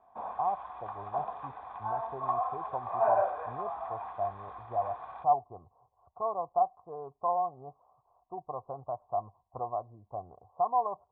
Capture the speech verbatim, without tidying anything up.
a w szczególności najsilniejszy komputer nie przestanie działać całkiem. Skoro tak, to niech w stu procentach sam prowadzi ten samolot.